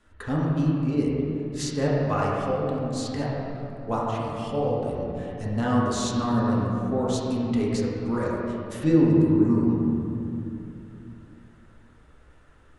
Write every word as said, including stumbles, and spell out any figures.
Come he did, step by halting step, while she hauled him, and now the snarling, hoarse intakes of breath filled the room.